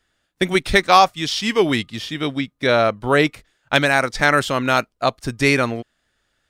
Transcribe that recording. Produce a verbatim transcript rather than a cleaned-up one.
I think we kick off Yeshiva Week. Yeshiva Week uh, break. I'm an out-of-towner, so I'm not up to date on